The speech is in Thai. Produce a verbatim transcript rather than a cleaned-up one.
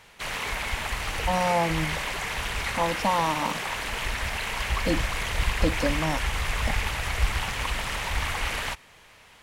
เอ่อเขาจะติดติดเกมมาก